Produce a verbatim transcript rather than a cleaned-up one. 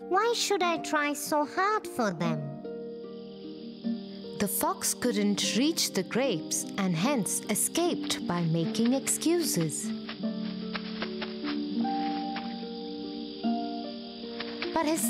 Why should I try so hard for them? The fox couldn't reach the grapes and hence escaped by making excuses. But his